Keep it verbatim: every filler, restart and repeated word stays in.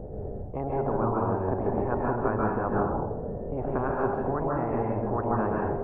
into the wilderness to be tempted by the devil. He fasted forty days and forty nights.